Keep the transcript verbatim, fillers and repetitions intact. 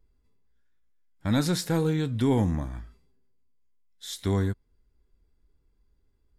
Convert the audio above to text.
Она застала ее дома, стоя